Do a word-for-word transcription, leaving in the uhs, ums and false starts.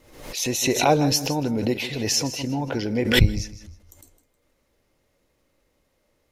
Cessez à l'instant de me décrire les sentiments que je méprise.